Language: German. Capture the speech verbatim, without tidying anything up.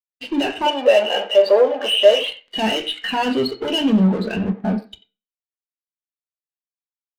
Davon werden an Person, Geschlecht, Zeit, Kasus oder Numerus angepasst.